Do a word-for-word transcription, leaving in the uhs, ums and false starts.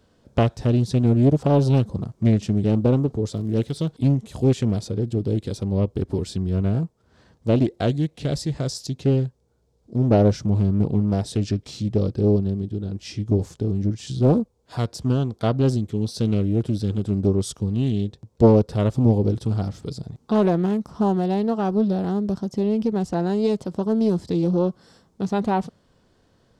بدترین سناریو رو فرض نکنم. میگم چی میگم؟ برام بپرسم یا کسا این خودش مسئله جدایی که اصلا ما باید بپرسیم یا نه، ولی اگه کسی هستی که اون براش مهمه، اون مسیج رو کی داده و نمیدونم چی گفته و اینجور چیزا، حتما قبل از اینکه اون سناریو رو تو ذهنتون درست کنید با طرف مقابلتون حرف بزنید. آره من کاملا اینو قبول دارم، به خاطر اینکه مثلا یه اتفاق میفته، یهو مثلا طرف